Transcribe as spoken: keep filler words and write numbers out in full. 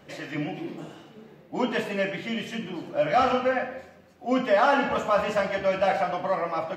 Ούτε στην επιχείρησή του εργάζονται, ούτε άλλοι προσπαθήσαν και το εντάξαν το πρόγραμμα αυτό.